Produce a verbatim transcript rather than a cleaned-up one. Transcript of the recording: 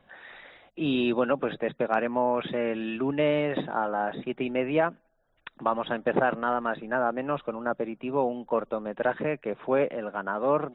Y bueno, pues despegaremos el lunes a las siete y media. Vamos a empezar nada más y nada menos con un aperitivo, un cortometraje que fue el ganador